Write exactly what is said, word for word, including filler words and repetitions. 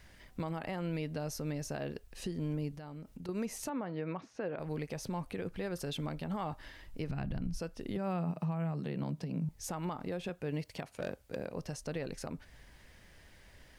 man har en middag som är så här finmiddagen, då missar man ju massor av olika smaker och upplevelser som man kan ha i världen. Så att jag har aldrig någonting samma. Jag köper nytt kaffe och testar det liksom.